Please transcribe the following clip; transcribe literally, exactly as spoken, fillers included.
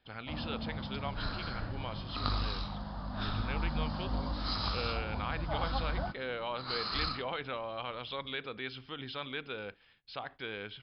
Så han lige sidder og tænker sig lidt om, så kigger han på mig, og så siger han, øh, du nævnte ikke noget om fodbold? Øh, nej, det gjorde han så ikke, øh, og med et glimt i øjet og, og sådan lidt, og det er selvfølgelig sådan lidt øh, sagt, øh,